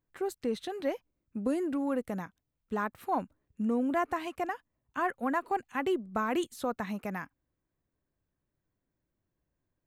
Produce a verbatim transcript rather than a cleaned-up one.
Metro station ᱨᱮ ᱵᱟᱹᱧ ᱨᱩᱣᱟᱹᱲ ᱠᱟᱱᱟ ᱾ ᱯᱞᱟᱴᱯᱷᱚᱨᱢ ᱱᱳᱝᱨᱟ ᱛᱟᱦᱮᱸ ᱠᱟᱱᱟ ᱟᱨ ᱚᱱᱟ ᱠᱷᱚᱱ ᱟᱹᱰᱤ ᱵᱟᱹᱲᱤᱡ ᱥᱚ ᱛᱟᱦᱮᱸ ᱠᱟᱱᱟ ᱾